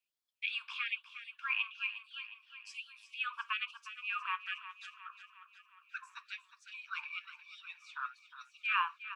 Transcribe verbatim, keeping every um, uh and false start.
that you can incorporate in you so you feel the benefits of yoga at that age. What's the difference? Like in layman's terms, yeah, yeah.